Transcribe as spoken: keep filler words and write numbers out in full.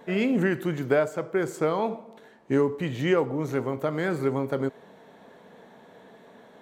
E em virtude dessa pressão, eu pedi alguns levantamentos, levantamentos